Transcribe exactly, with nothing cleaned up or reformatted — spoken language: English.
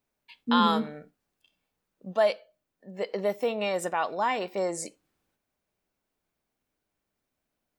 Mm-hmm. Um, but the the thing is about life is